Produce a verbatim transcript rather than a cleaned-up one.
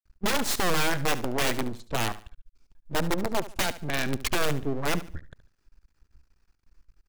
No sooner had the wagon stopped than the little fat man turned to Lamprick.